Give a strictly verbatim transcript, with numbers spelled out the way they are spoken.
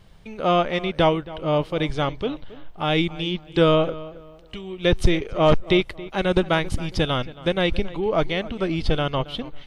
uh, any doubt, uh, for example, I need uh, to, let's say, uh, take another bank's e-challan, then I can go again to the e-challan option